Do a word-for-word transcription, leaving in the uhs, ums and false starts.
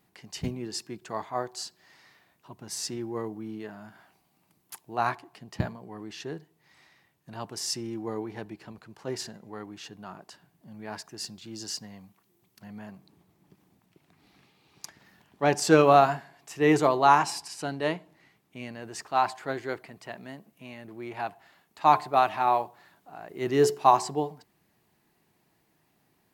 Continue to speak to our hearts. Help us see where we uh, lack contentment where we should, and help us see where we have become complacent where we should not. And we ask this in Jesus' name. Amen. Right, so uh, today is our last Sunday in uh, this class, Treasure of Contentment, and we have talked about how uh, it is possible